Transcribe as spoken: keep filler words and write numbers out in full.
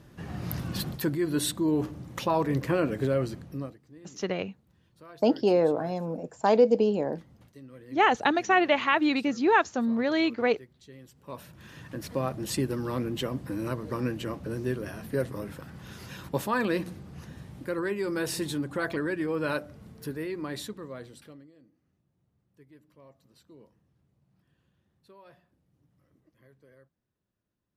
To give the school clout in Canada, because I was not a Canadian. Today. Thank you. I am excited to be here. Yes, I'm excited to have you because you have some really great... James puff and spot and see them run and jump, and then I would run and jump, and then they'd laugh. Yeah, it was really fun. Well, finally, I got a radio message in the Crackler radio that today my supervisor's coming in to give clout to the school. So I... I